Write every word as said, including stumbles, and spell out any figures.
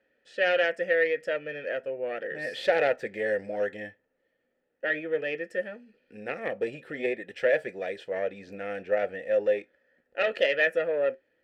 Shout out to Harriet Tubman and Ethel Waters. Man, shout out to Gary Morgan. Are you related to him? Nah, but he created the traffic lights for all these non-driving L A. Okay, that's a whole other...